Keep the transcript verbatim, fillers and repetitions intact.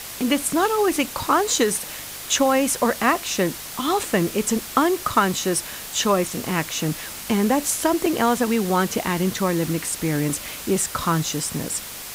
And it's not always a conscious choice or action. Often it's an unconscious choice and action. And that's something else that we want to add into our living experience is consciousness.